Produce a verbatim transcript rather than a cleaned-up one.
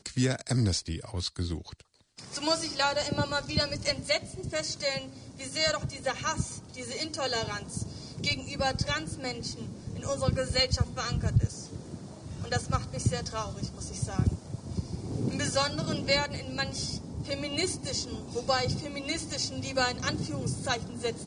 Queer Amnesty ausgesucht. So muss ich leider immer mal wieder mit Entsetzen feststellen, wie sehr doch dieser Hass, diese Intoleranz gegenüber Transmenschen in unserer Gesellschaft verankert ist. Und das macht mich sehr traurig, muss ich sagen. Im Besonderen werden in manch feministischen, wobei ich feministischen lieber in Anführungszeichen setze,